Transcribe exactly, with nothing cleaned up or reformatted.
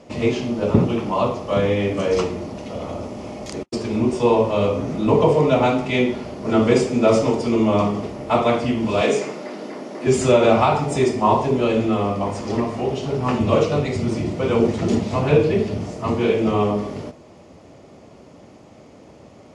Der Android-Markt bei, bei äh, dem Nutzer äh, locker von der Hand gehen und am besten das noch zu einem äh, attraktiven Preis, ist äh, der H T C Smart, den wir in äh, Barcelona vorgestellt haben, in Deutschland exklusiv bei der O zwei erhältlich. Haben wir in äh,